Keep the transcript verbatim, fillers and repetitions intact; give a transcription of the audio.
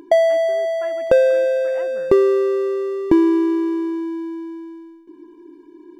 I feel as if I were disgraced forever.